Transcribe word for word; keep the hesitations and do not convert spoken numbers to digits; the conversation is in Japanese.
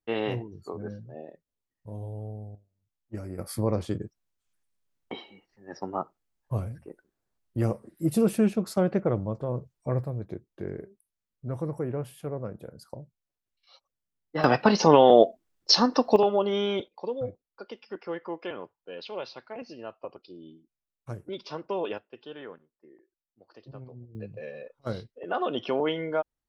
ええ、そうですそうですね。ね。ああ。いやいや、素晴らしいです。ええ、全然そんな、はい。ですけど。いや、一度就職されてからまた改めてって、なかなかいらっしゃらないんじゃないですか？いや、でもやっぱりその、ちゃんと子供に、子はい。供が結局教育を受けるのって、将来社会人になった時はい。にちゃんとやっていけるようにっていう目的うだと思ってん。て、はい。えなのに教員が